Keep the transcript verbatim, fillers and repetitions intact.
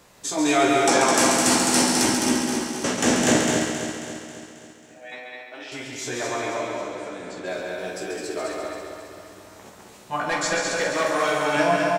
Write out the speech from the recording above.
It's on the overall now. As you can see, I've only got one filling today, uh, to do today. Right, next step is get another overall now.